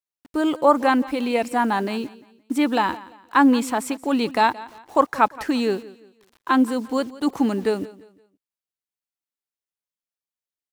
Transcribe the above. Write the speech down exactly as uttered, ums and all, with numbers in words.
Multiple organ failure जानानै जेब्ला आंनि सासे कलिगआ हरखाब थैयो, आं जोबोद दुखु मोनदों।